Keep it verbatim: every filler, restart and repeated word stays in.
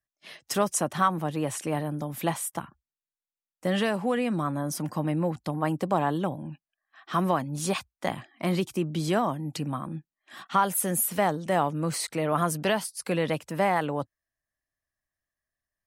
trots att han var resligare än de flesta. Den rödhårige mannen som kom emot dem var inte bara lång. Han var en jätte, en riktig björn till man. Halsen svällde av muskler och hans bröst skulle räckt väl åt